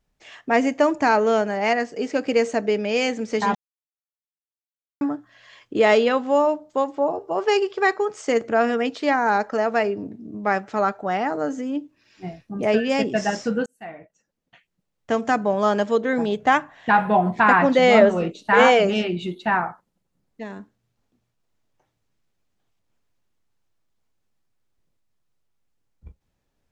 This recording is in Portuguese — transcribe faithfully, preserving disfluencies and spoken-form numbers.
Mas então tá, Lana, era isso que eu queria saber mesmo, se a Tá. gente... E aí eu vou, vou, vou, vou ver o que, que vai acontecer. Provavelmente a Cléo vai, vai falar com elas e, é, e aí é isso. Vai dar tudo certo. Então tá bom, Lana, eu vou dormir, tá? Tá bom, Paty, Fica com Deus. Boa noite, tá? Beijo, Beijo tchau. Tchau.